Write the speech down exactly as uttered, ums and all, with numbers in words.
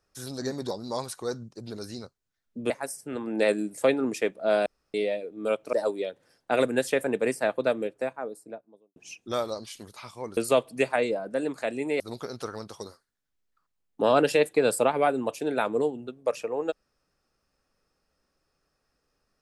السيزون ده جامد وعاملين معاهم سكواد ابن لذينه. بحس ان الفاينل مش هيبقى مرتب قوي يعني. اغلب الناس شايفه ان باريس هياخدها مرتاحه، بس لا ما اظنش. لا لا مش مرتاحه خالص بالظبط، دي حقيقه. ده اللي مخليني ده ممكن انتر كمان تاخدها. ما هو انا شايف كده صراحه بعد الماتشين اللي عملوهم ضد برشلونه.